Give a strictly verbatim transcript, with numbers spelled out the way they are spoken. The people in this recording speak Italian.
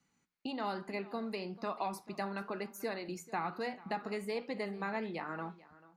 Inoltre il convento ospita una collezione di statue da presepe del Maragliano.